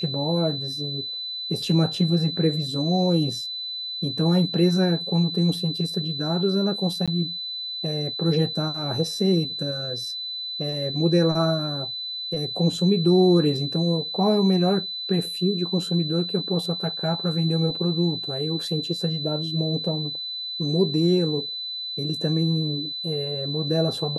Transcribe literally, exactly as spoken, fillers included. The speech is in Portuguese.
dashboards e estimativas e previsões. Então, a empresa, quando tem um cientista de dados, ela consegue é, projetar receitas, é, modelar é, consumidores. Então, qual é o melhor perfil de consumidor que eu posso atacar para vender o meu produto? Aí o cientista de dados monta um, um modelo, ele também é, modela a sua